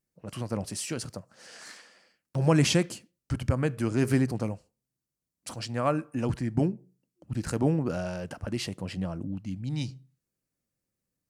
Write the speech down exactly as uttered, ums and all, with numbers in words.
On a tous un talent, c'est sûr et certain. Pour moi, l'échec peut te permettre de révéler ton talent. Parce qu'en général, là où tu es bon, où tu es très bon, bah, tu n'as pas d'échec en général, ou des mini.